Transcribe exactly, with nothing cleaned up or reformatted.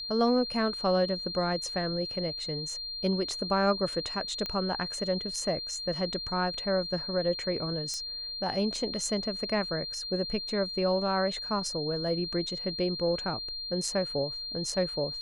A long account followed of the bride's family connections, in which the biographer touched upon the accident of sex that had deprived her of the hereditary honours, the ancient descent of the Gavericks, with a picture of the old Irish castle where Lady Bridget had been brought up, and so forth, and so forth.